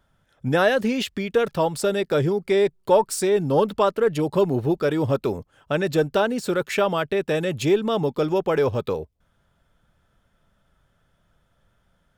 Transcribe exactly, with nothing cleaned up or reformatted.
ન્યાયાધીશ પીટર થોમ્પસને કહ્યું કે કોક્સે નોંધપાત્ર જોખમ ઊભું કર્યું હતું અને જનતાની સુરક્ષા માટે તેને જેલમાં મોકલવો પડ્યો હતો.